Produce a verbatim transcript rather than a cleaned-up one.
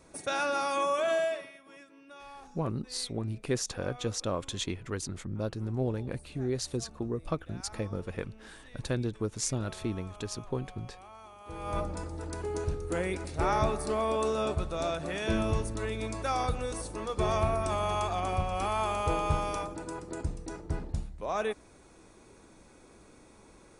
Once, when he kissed her just after she had risen from bed in the morning, a curious physical repugnance came over him, attended with a sad feeling of disappointment. Great clouds roll over the hills, bringing darkness from above. But it